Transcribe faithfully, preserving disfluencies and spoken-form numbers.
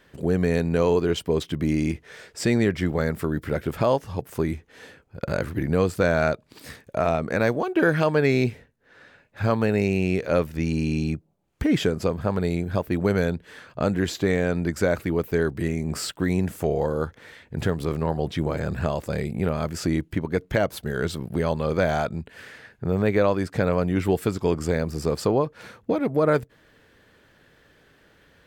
Women know they're supposed to be seeing their G Y N for reproductive health. Hopefully uh, everybody knows that. Um, and I wonder how many, how many of the patients, um, how many healthy women understand exactly what they're being screened for in terms of normal G Y N health. I, you know, obviously people get pap smears. We all know that. And, and then they get all these kind of unusual physical exams and stuff. So what, what, what are